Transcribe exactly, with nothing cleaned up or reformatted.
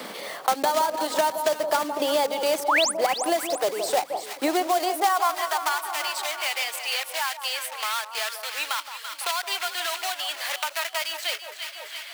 Ahmedabad Gujarat સ્તત company એડ્યુટેસ્ટને blacklist કરી છે. UP પોલીસે આ મામલે તપાસ કરી છે, ત્યારે એસટીએફે આ કેસમાં અત્યાર સુધીમાં સો થી વધુ લોકોની ધરપકડ કરી છે.